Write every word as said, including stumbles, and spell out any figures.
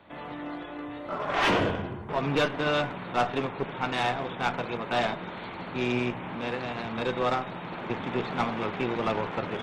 अमजद रात्रि में खुद थाने आया, उसने आकर के बताया कि मेरे मेरे द्वारा दीप्ति जोशी नामक लड़की को गला घोट करके